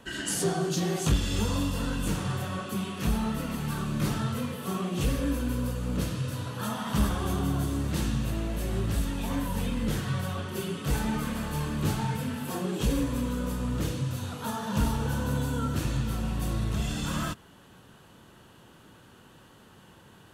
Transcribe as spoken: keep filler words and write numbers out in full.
Soldiers, hold on tight, I'll be coming, I'm coming for you. Oh, every night I'll be burning, burning for you.